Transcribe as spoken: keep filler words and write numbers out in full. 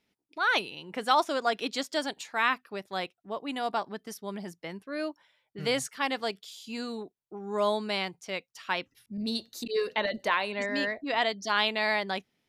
lying, because also it like it just doesn't track with like what we know about what this woman has been through. Mm. This kind of like cute romantic type meet cute at a diner meet cute at a diner and like